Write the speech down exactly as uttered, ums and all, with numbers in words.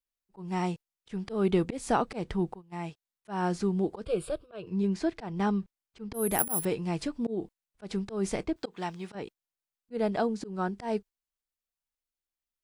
của ngài. Chúng tôi đều biết rõ kẻ thù của ngài, và dù mụ có thể rất mạnh nhưng suốt cả năm, chúng tôi đã bảo vệ ngài trước mụ, và chúng tôi sẽ tiếp tục làm như vậy. Người đàn ông dùng ngón tay